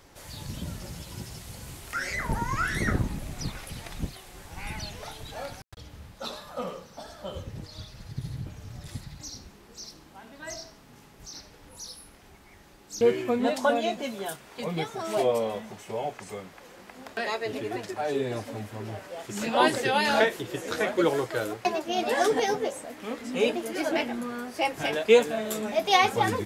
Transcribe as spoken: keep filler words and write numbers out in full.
Le premier, le premier était bien. Oh, mais faut que ce soit, faut que ce soit ample quand même. Allez, enfin, enfin, c'est vrai, c'est vrai. Il fait très couleur locale.